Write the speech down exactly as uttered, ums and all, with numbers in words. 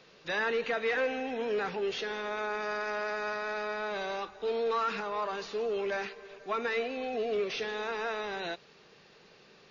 ذلك بأنهم شاقوا الله ورسوله ومن يشاق